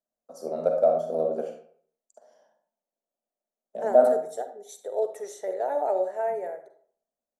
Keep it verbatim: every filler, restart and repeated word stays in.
zorunda kalmış olabilir. Yani evet, ben... Tabii canım, işte o tür şeyler var, o her yerde.